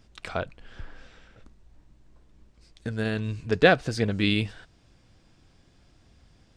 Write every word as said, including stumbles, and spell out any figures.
cut. And then the depth is going to be